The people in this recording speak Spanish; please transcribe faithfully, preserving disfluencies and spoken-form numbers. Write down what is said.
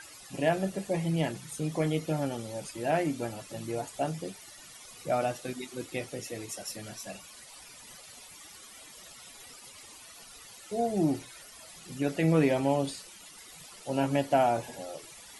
Realmente fue genial. Cinco añitos en la universidad y bueno, aprendí bastante y ahora estoy viendo qué especialización hacer. Uh, yo tengo, digamos, unas metas